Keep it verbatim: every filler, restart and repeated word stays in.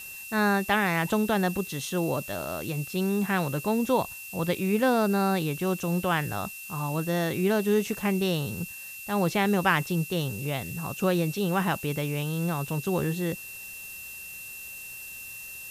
那当然啊，中断的不只是我的眼睛和我的工作，我的娱乐呢也就中断了啊、哦。我的娱乐就是去看电影，但我现在没有办法进电影院，哦、除了眼睛以外还有别的原因哦。总之我就是